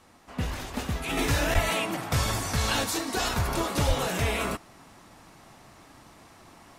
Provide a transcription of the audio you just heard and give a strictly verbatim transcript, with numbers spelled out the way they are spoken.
Iedereen uit zijn dak door dolle heen.